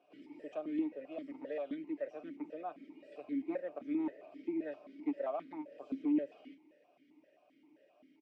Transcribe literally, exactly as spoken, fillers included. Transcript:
está muy bien querida porque le adelante y para ser una persona que se entierre, personas dignas que trabajan por sus sueños.